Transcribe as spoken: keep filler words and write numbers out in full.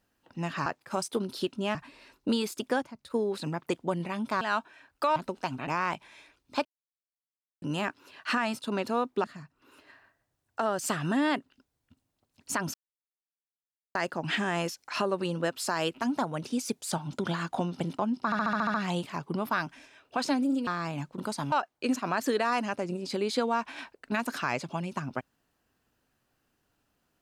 นะคะคอสตูมคิดเนี่ยมีสติกเกอร์แทททูสำหรับติดบนร่างกายแล้วก็ตกแต่งได้แพ็คเนี่ย Heinz Tomato ค่ะเอ่อสามารถสั่งไซต์ของ Heinz Halloween เว็บไซต์ตั้งแต่วันที่สิบสองตุลาคมเป็นต้นไปค่ะคุณผู้ฟังเพราะฉะนั้นจริงๆได้นะคุณก็สามารถยังสามารถซื้อได้นะคะแต่จริงๆเชอรี่เชื่อว่าน่าจะขายเฉพาะในต่างประเทศ